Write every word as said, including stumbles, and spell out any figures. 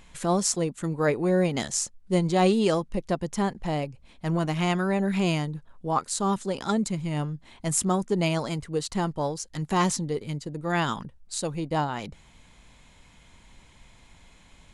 fell asleep from great weariness. Then Jael picked up a tent peg, and with a hammer in her hand, walked softly unto him, and smote the nail into his temples, and fastened it into the ground. So he died.